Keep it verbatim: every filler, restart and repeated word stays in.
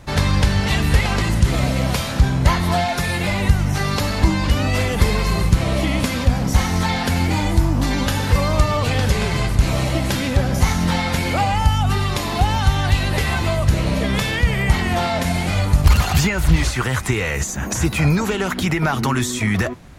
Bienvenue sur R T S. C'est une nouvelle heure qui démarre dans le sud